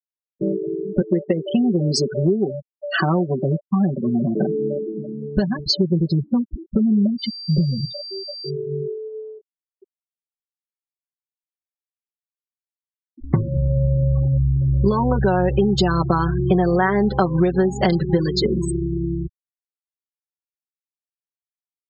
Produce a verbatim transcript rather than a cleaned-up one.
But with their kingdoms at war, how will they find one another? Perhaps with a little help from a magic bird. Long ago in Java, in a land of rivers and villages,